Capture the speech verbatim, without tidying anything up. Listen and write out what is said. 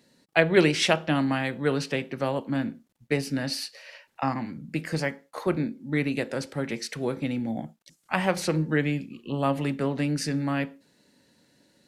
I really shut down my real estate development business um, because I couldn't really get those projects to work anymore. I have some really lovely buildings in my